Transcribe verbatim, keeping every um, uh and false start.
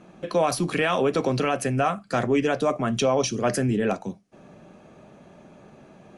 Sangeko azukrea hobeto kontrolatzen da karbohidratoak mantsoago xurgatzen direlako.